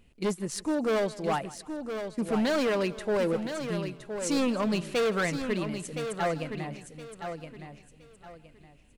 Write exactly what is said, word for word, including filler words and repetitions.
It is the schoolgirl's delight, who familiarly toy with its beam, seeing only favor and prettiness in its elegant measure.